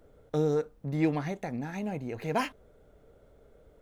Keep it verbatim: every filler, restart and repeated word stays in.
เออดีลมาให้แต่งหน้าให้หน่อยดิโอเคปะ